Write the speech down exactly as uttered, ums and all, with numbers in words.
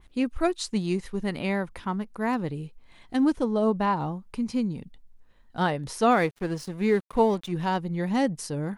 He approached the youth with an air of comic gravity, and with a low bow continued, "I am sorry for the severe cold you have in your head, sir.